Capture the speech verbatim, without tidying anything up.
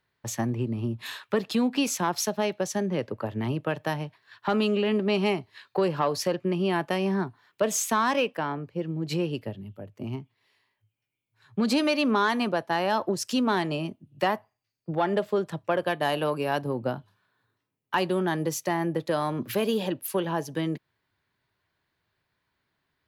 पसंद ही नहीं, पर क्योंकि साफ-सफाई पसंद है तो करना ही पड़ता है। हम इंग्लैंड में हैं, कोई हाउस हेल्प नहीं आता यहाँ, पर सारे काम फिर मुझे ही करने पड़ते हैं। मुझे मेरी माँ ने बताया, उसकी माँ ने, दैट वंडरफुल थप्पड़ का डायलॉग याद होगा, I don't understand the term very helpful husband.